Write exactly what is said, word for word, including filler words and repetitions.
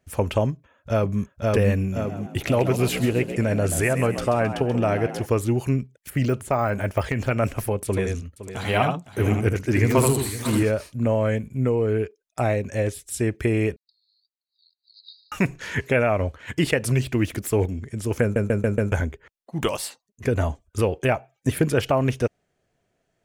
vom Tom. Ähm, ähm, denn ähm, ich glaube, es ist schwierig, in einer sehr neutralen Tonlage zu versuchen, viele Zahlen einfach hintereinander vorzulesen. Ach ja? Ich versuche vier, neun, null, eins, S C P. Keine Ahnung. Ich hätte es nicht durchgezogen. Insofern, Dank. Gut aus. Genau. So, ja. Ich finde es erstaunlich, dass